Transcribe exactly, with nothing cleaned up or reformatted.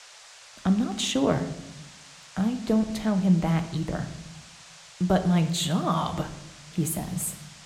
I'm not sure. I don't tell him that either. But my job, he says.